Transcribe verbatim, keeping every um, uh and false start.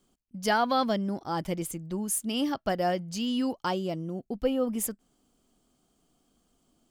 ಜಾವಾವನ್ನು ಆಧರಿಸಿದ್ದು ಸ್ನೇಹಪರ ಜಿಯುಐಅನ್ನು ಉಪಯೋಗಿಸುತ್ತದೆ.